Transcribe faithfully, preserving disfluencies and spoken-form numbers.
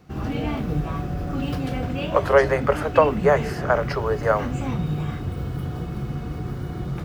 Ond roedd ei broffwydoliaeth ar y trywydd iawn.